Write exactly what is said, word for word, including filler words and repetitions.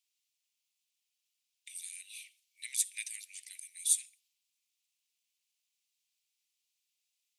Güzel. Ne müzik, ne tarz müzikler dinliyorsun?